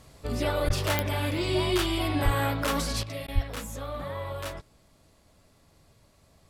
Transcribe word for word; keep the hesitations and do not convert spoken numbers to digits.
Елочка горит, на кошечке узор.